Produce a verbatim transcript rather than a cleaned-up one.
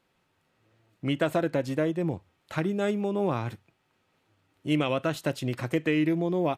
満たされた時代でも足りないものはある。今私たちに欠けているものは